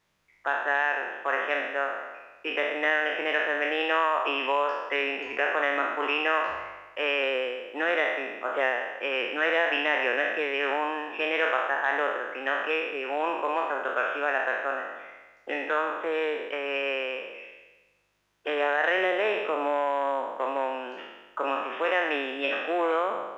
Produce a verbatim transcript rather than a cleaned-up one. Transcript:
pasar, por ejemplo, si te asignaron el género femenino y vos te identificás con el masculino, eh, no era así, o sea, eh, no era binario, no es que de un género pasás al otro, sino que según cómo se autoperciba la persona. Entonces, eh, eh, agarré la ley como, como, como si fuera mi, mi escudo,